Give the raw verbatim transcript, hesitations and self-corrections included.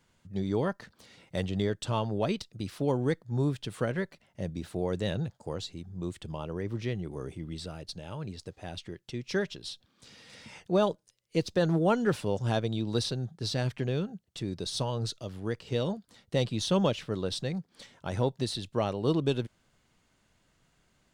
New York. Engineer Tom White, before Rick moved to Frederick, and before then, of course, he moved to Monterey, Virginia, where he resides now, and he's the pastor at two churches. Well, it's been wonderful having you listen this afternoon to the songs of Rick Hill. Thank you so much for listening. I hope this has brought a little bit of